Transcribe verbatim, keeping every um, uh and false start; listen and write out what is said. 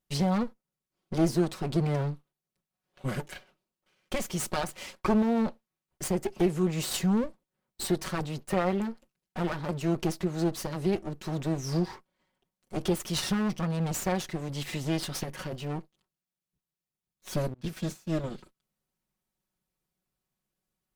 Bien, les autres Guinéens. Ouais. Qu'est-ce qui se passe? Comment cette évolution se traduit-elle à la radio? Qu'est-ce que vous observez autour de vous? Et qu'est-ce qui change dans les messages que vous diffusez sur cette radio? C'est difficile